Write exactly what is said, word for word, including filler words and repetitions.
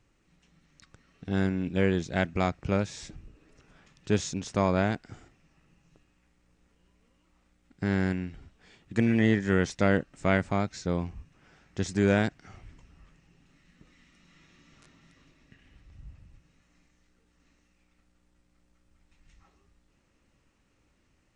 And there it is, AdBlock Plus. Just install that. And you're going to need to restart Firefox, so just do that.